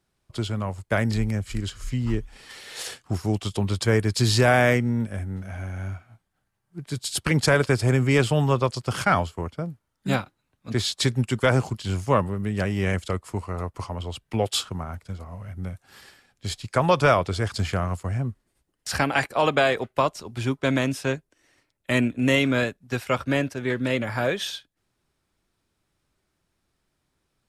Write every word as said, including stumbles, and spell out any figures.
En over peinzingen, filosofieën. Hoe voelt het om de tweede te zijn? En uh, het springt de hele tijd heen en weer zonder dat het een chaos wordt. Hè? Ja. Want... Het, is, het zit natuurlijk wel heel goed in zijn vorm. Ja, je heeft ook vroeger programma's als Plots gemaakt en zo. En, uh, dus die kan dat wel. Het is echt een genre voor hem. Ze gaan eigenlijk allebei op pad, op bezoek bij mensen. En nemen de fragmenten weer mee naar huis.